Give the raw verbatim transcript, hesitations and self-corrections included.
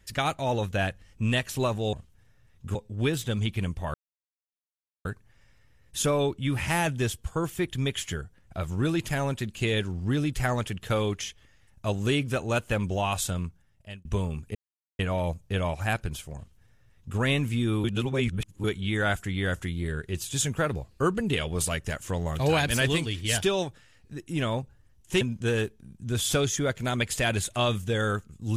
He's got all of that next level wisdom he can impart. So you had this perfect mixture of really talented kid, really talented coach, a league that let them blossom, and boom, it, it all it all happens for them. Grandview, Little Way, year after year after year, it's just incredible. Urbandale was like that for a long time. Oh, absolutely, and I think yeah. still, you know, think the the socioeconomic status of their